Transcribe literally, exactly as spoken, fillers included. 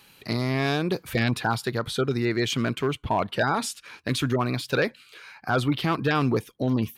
And fantastic episode of the Aviation Mentors podcast. Thanks for joining us today. As we count down with only